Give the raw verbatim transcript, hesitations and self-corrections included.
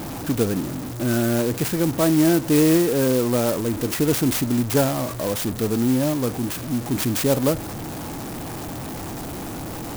ciutadania. Eh, aquesta campanya té eh, la, la intenció de sensibilitzar a la ciutadania, la, conscienciar-la